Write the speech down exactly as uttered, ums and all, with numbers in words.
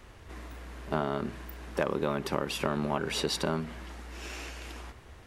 um, that would go into our stormwater system.